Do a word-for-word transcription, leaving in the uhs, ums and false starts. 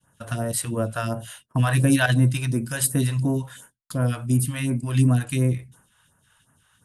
था, ऐसे हुआ था। हमारे कई राजनीति के दिग्गज थे जिनको क- बीच में गोली मार के